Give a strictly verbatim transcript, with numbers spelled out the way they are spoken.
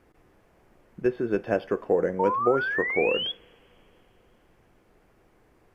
This is a test recording with VoiceRecord.